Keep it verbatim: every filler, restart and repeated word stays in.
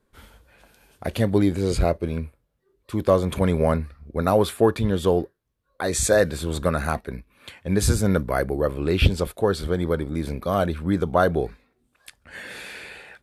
I can't believe this is happening. two thousand twenty-one. When I was fourteen years old, I said this was going to happen. And this is in the Bible. Revelations, of course, if anybody believes in God, if you read the Bible.